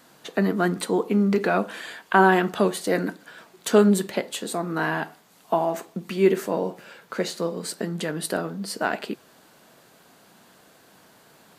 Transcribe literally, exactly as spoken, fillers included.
an Elemental Indigo, and I am posting tons of pictures on there of beautiful crystals and gemstones that I keep.